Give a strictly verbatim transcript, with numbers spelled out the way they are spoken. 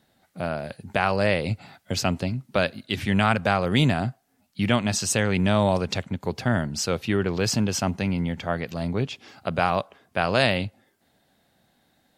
uh, ballet or something. But if you're not a ballerina, you don't necessarily know all the technical terms. So if you were to listen to something in your target language about ballet,